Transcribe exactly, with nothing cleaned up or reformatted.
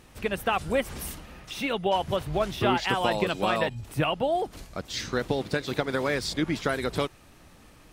It's gonna stop Wisp's shield wall plus one shot. Allied gonna well. find a double, a triple potentially coming their way as Snoopy's trying to go toe.